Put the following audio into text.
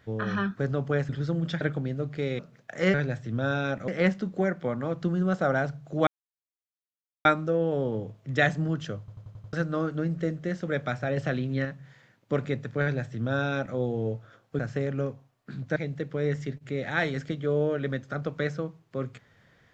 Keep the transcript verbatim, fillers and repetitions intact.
Ajá. Pues no puedes, incluso muchas recomiendo que es lastimar, es tu cuerpo, ¿no? Tú misma sabrás cuándo ya es mucho. Entonces no, no intentes sobrepasar esa línea porque te puedes lastimar o, o hacerlo. Mucha gente puede decir que, ay, es que yo le meto tanto peso porque